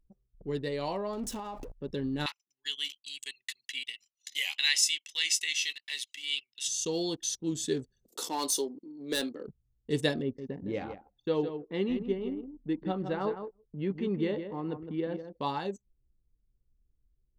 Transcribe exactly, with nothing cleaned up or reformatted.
where they are on top, but they're not really even competing. Yeah. And I see PlayStation as being the sole exclusive console member, if that makes sense. Yeah. yeah. So, so any, any game, game that comes, comes out, you can get on the P S five